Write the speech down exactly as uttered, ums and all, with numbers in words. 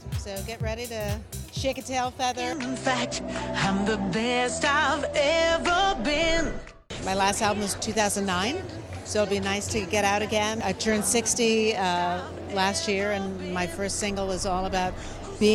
So get ready to shake a tail feather. In fact, I'm the best I've ever been. My last album was two thousand nine, so it'll be nice to get out again. I turned sixty uh, last year, and my first single is all about